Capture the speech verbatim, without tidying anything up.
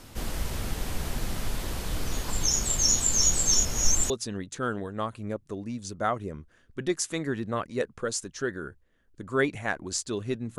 Bullets in return were knocking up the leaves about him, but Dick's finger did not yet press the trigger. The great hat was still hidden from